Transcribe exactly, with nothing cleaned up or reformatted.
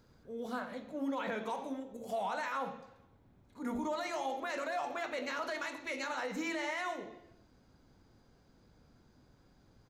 กูหาให้กูหน่อยเถอะก๊อฟกูกูขอแล้วกูเดี๋ยวกูโดนไล่ออกแม่โดนไล่ออกแม่เปลี่ยนงานเข้าใจไหมกูเปลี่ยนงานมาหลายที่แล้ว